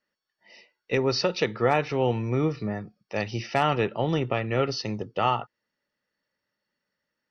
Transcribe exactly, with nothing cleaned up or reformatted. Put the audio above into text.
It was such a gradual movement that he found it only by noticing the dot.